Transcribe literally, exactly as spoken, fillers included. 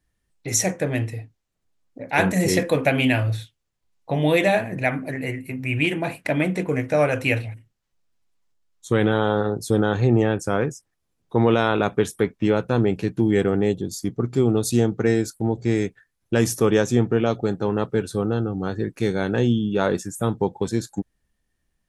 exactamente, antes de ser Ok. contaminados. ¿Cómo era la- el- el vivir mágicamente conectado a la Tierra? Suena, suena genial, ¿sabes? Como la, la perspectiva también que tuvieron ellos, ¿sí? Porque uno siempre es como que la historia siempre la cuenta una persona, nomás el que gana y a veces tampoco se escucha.